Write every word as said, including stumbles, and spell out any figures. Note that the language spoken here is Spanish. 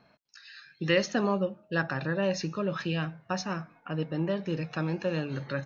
De este modo, la carrera de Psicología pasa a depender directamente del Rector.